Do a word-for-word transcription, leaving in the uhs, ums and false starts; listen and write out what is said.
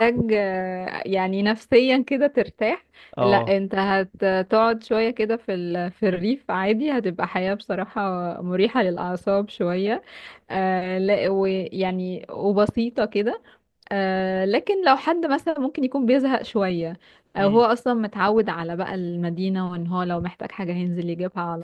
آه، يعني نفسيا كده ترتاح. اه. لا انت هتقعد شوية كده في ال... في الريف عادي، هتبقى حياة بصراحة مريحة للأعصاب شوية. آه لا ويعني وبسيطة كده. آه لكن لو حد مثلا ممكن يكون بيزهق شوية، او هو امم. اصلا متعود على بقى المدينة، وان هو لو محتاج حاجة هينزل يجيبها على